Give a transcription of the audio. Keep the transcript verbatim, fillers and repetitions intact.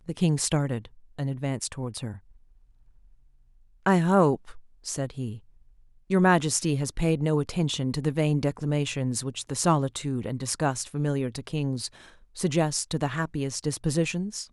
The king started and advanced towards her. "I hope," said he, "your Majesty has paid no attention to the vain declamations which the solitude and disgust familiar to kings suggest to the happiest dispositions?"